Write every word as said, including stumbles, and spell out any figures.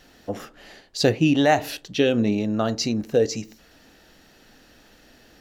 So he left Germany in nineteen thirty.